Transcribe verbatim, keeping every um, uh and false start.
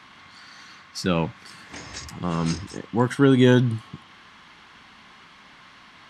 So um, it works really good.